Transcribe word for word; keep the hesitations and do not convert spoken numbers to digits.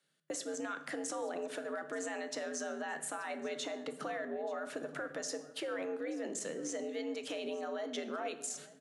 This was not consoling for the representatives of that side which had declared war for the purpose of curing grievances and vindicating alleged rights.